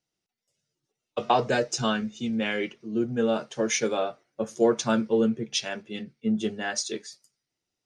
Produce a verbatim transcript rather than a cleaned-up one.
About that time he married Lyudmila Torsheva, a four-time Olympic champion in gymnastics.